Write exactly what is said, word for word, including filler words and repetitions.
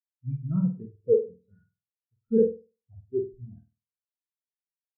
He's not a big so concerned. Chris has good plans.